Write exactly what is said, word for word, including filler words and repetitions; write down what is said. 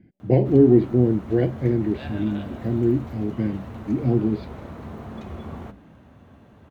Butler was born Brett Anderson in Montgomery, Alabama, the eldest.